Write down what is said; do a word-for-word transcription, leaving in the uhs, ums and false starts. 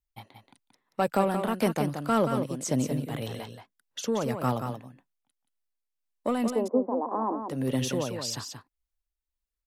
Vaikka olen rakentanut kalvon itseni ympärille, suojakalvon. Olen sen sisällä äänettömyyden suojassa.